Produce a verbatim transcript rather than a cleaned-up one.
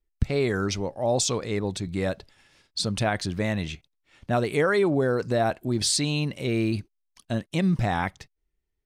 payers were also able to get some tax advantage. Now, the area where that we've seen a an impact